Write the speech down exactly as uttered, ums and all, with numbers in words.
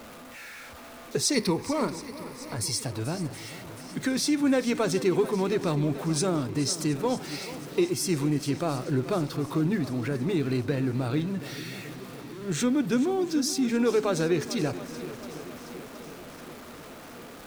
C'est au point, insista Devanne, que si vous n'aviez pas été recommandé par mon cousin d'Estévan, et si vous n'étiez pas le peintre connu dont j'admire les belles marines, je me demande si je n'aurais pas averti la...